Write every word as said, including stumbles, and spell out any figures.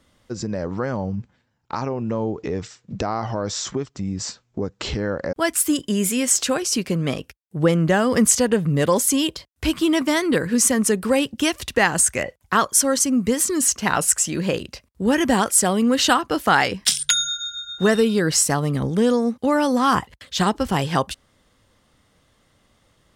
in that realm, I don't know if diehard Swifties would care. At- What's the easiest choice you can make? Window instead of middle seat? Picking a vendor who sends a great gift basket? Outsourcing business tasks you hate? What about selling with Shopify? Whether you're selling a little or a lot, Shopify helps.